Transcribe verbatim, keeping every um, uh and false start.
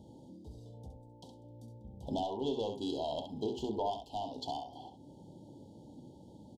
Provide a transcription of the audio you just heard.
And now rid of the uh, butcher block countertop.